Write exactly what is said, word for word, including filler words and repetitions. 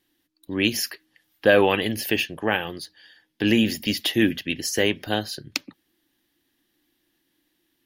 Riesk, though on insufficient grounds, believes these two to be the same person.